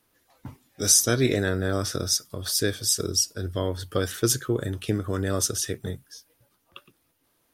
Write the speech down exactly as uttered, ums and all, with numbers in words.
The study and analysis of surfaces involves both physical and chemical analysis techniques.